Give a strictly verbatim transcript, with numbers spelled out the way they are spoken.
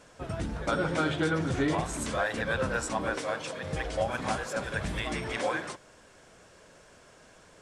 Weiterfreistellung gesehen. zwei, hier wird das haben wir jetzt momentan ist ja wieder gnädig gewollt.